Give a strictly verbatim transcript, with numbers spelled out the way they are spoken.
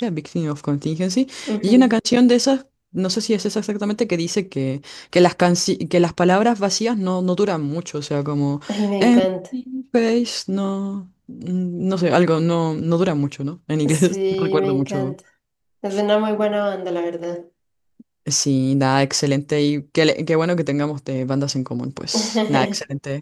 Yeah, Victim of Contingency. Y hay una Ujú. canción de esas, no sé si es esa exactamente, que dice que, que las canci- que las palabras vacías no, no duran mucho, o sea, como Ay, me encanta. empty face, no, mm, no sé, algo no, no dura mucho, ¿no? En inglés no Sí, me recuerdo mucho. encanta. Es una muy buena banda, la verdad. Sí, nada, excelente. Y qué, le- qué bueno que tengamos de bandas en común, pues nada, excelente.